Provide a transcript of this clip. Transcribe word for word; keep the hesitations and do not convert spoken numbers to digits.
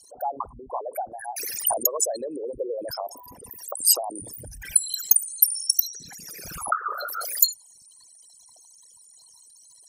การหมักหมูก่อนแล้วกันนะฮะครับแล้วก็ใส่เนื้อหมูลงไปเลยนะครับซ้ำ